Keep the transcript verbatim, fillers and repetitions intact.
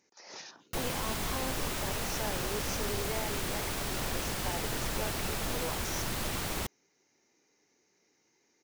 We are powered by the sun, so we rarely recognize that it's working for us.